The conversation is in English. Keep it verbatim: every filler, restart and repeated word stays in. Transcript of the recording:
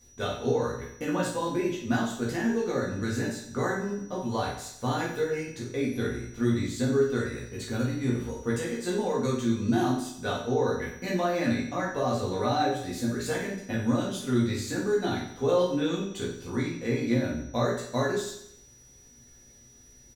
dot org. In West Palm Beach, Mouse Botanical Garden presents Garden of Lights, five thirty to eight thirty through December thirtieth. It's going to be beautiful. For tickets and more, go to mounts dot org. In Miami, Art Basel arrives December second and runs through December ninth, twelve noon to three a m Art, artists,